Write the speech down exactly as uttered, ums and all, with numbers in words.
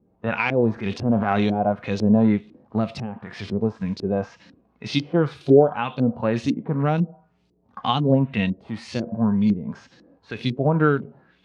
that I always get a ton of value out of, because I know you love tactics if you're listening to this, is you hear four outbound plays that you can run on LinkedIn to set more meetings. So if you've wondered,